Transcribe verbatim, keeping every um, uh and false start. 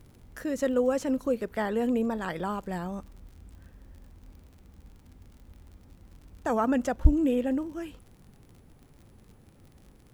คือฉันรู้ว่าฉันคุยกับแกเรื่องนี้มาหลายรอบแล้วแต่ว่ามันจะพรุ่งนี้แล้วนุ้ย